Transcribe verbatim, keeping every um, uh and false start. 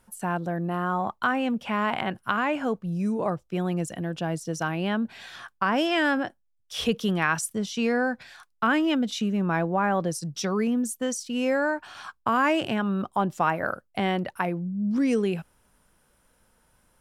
Sadler now. I am Kat, and I hope you are feeling as energized as I am. I am kicking ass this year. I am achieving my wildest dreams this year. I am on fire, and I really